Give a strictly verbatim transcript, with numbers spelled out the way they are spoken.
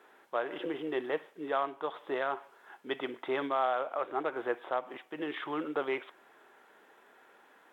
weil ich mich in den letzten Jahren doch sehr mit dem Thema auseinandergesetzt habe. Ich bin in Schulen unterwegs.